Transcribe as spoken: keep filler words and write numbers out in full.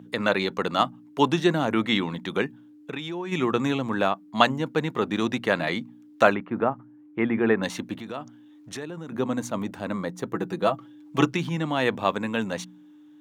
എന്നറിയപ്പെടുന്ന പൊതുജനാരോഗ്യ യൂണിറ്റുകൾ റിയോയിലുടനീളമുള്ള മഞ്ഞപ്പനി പ്രതിരോധിക്കാനായി തളിക്കുക, എലികളെ നശിപ്പിക്കുക, ജലനിർഗമന സംവിധാനം മെച്ചപ്പെടുത്തുക, വൃത്തിഹീനമായ ഭവനങ്ങൾ നശി